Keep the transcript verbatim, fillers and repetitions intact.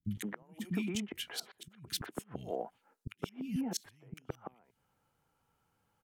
gone to Egypt three weeks before, but he had stayed behind.